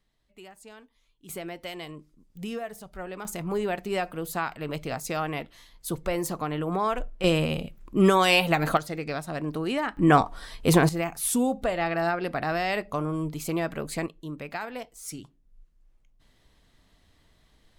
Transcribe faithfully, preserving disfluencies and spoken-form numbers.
investigación y se meten en diversos problemas. Es muy divertida, cruza la investigación, el suspenso con el humor. Eh, no es la mejor serie que vas a ver en tu vida, no. Es una serie súper agradable para ver, con un diseño de producción impecable, sí.